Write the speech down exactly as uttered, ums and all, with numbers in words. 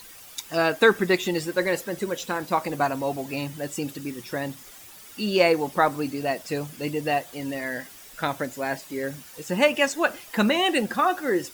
Uh, third prediction is that they're going to spend too much time talking about a mobile game. That seems to be the trend. E A will probably do that too. They did that in their conference last year. They said, hey, guess what? Command and Conquer is